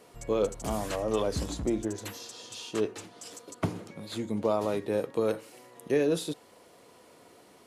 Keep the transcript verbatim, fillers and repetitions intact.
But I don't know, I look like some speakers and sh shit that you can buy like that. But yeah, this is